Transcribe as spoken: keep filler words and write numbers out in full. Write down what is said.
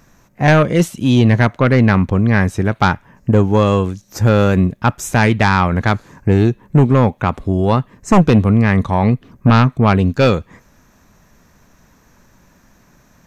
แอล เอส อี นะครับก็ได้นำผลงานศิลปะ The World Turned Upside Down นะครับหรือลูกโลกกลับหัวซึ่งเป็นผลงานของมาร์ควาลิงเกอร์